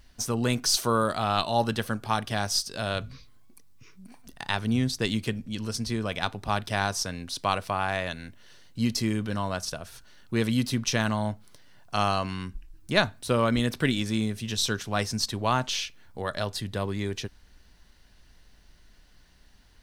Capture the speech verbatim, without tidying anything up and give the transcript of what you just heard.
the links for uh, all the different podcast uh, avenues that you could you listen to, like Apple Podcasts and Spotify and YouTube and all that stuff. We have a YouTube channel. Um, yeah, so I mean, it's pretty easy. If you just search License to Watch or L two W, it should